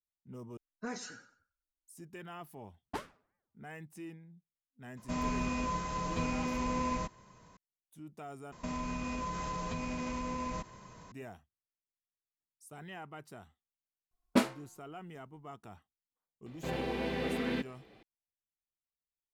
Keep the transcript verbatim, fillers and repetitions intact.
n'obodo site n'afọ nineteen ninety-three ruo two thousand. There, Sani Abacha, Abdulsalami Abubakar, Olusegun Obasanjo,